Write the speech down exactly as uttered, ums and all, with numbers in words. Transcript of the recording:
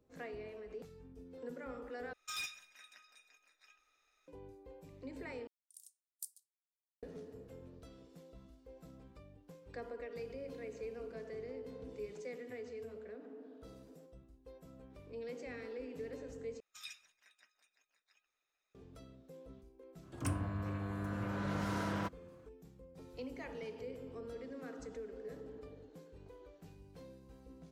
Fry ആയി മതി. ഒന്ന് ബ്രൗൺ കളർ. ഇനി ഫ്ലെയിം കപ്പ കട്ട്ലേറ്റ് ട്രൈ ചെയ്ത് നോക്കാത്തവർ തീർച്ചയായിട്ടും ട്രൈ ചെയ്ത് നോക്കണം. നിങ്ങളെ ചാനൽ ഇതുവരെ സബ്സ്ക്രൈബ് ഇനി കട്ട്ലേറ്റ് ഒന്നുകൂടി ഒന്ന് മറിച്ചിട്ട് കൊടുക്കുക.